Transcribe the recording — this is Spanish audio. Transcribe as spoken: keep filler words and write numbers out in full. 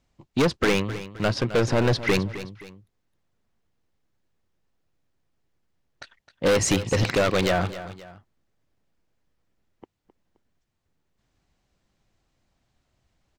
Y Spring, no hacen pensar en Spring. Eh, sí, es el que va con Java.